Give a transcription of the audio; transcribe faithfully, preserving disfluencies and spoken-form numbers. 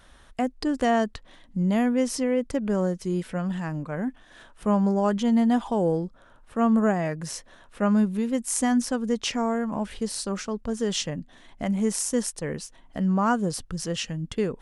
Add to that nervous irritability from hunger, from lodging in a hole, from rags, from a vivid sense of the charm of his social position and his sister's and mother's position too.